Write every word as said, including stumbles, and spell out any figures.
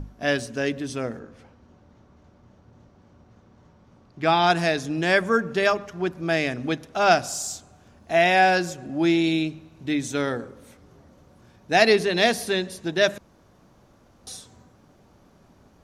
as they deserve. God has never dealt with man, with us, as we deserve. That is, in essence, the definition.